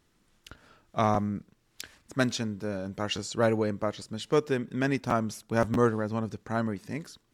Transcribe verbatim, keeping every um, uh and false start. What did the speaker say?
Um, it's mentioned uh, in Parshas right away in Parshas Mishpatim. Many times we have murder as one of the primary things.